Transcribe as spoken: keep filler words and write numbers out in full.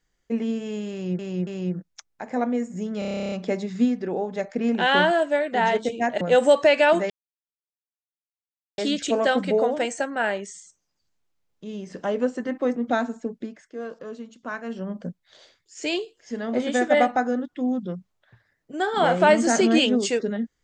aquele- aquela mesinha que é de vidro ou de acrílico, Ah, podia verdade. pegar Eu duas. vou pegar Que o daí a gente kit, coloca então, o que bolo, compensa mais. isso. Aí você depois me passa seu Pix que eu- a gente paga junto. Sim, Senão a você vai gente acabar vê. pagando tudo. E Não, aí faz não o tá, não é seguinte, justo, né?